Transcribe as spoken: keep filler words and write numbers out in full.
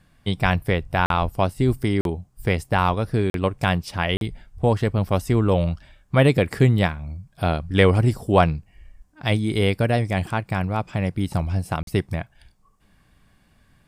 มีการเฟดดาวน์ฟอสซิลฟิวเฟสดาวน์ก็คือลดการใช้พวกเชื้อเพลิงฟอสซิลลงไม่ได้เกิดขึ้นอย่าง เอ่อ เร็วเท่าที่ควร ไอ อี เอ ก็ได้มีการคาดการณ์ว่าภายในปีสองพันสามสิบเนี่ย